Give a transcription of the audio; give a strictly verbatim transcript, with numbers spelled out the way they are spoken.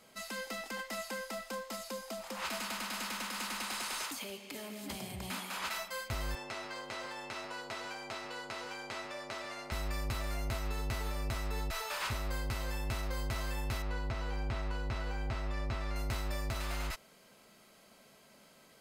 Take a minute.